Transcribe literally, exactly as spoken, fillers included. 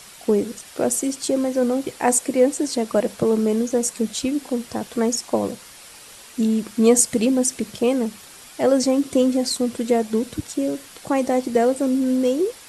coisas que eu assistia, mas eu não vi. As crianças de agora, pelo menos as que eu tive contato na escola, e minhas primas pequenas, elas já entendem assunto de adulto que eu, com a idade delas eu nem